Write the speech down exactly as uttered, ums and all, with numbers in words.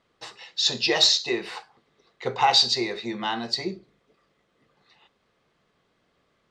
suggestive capacity of humanity.